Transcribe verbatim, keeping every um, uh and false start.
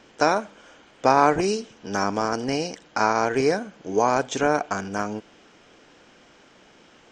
Ta Bari namane Arya Vajra Anang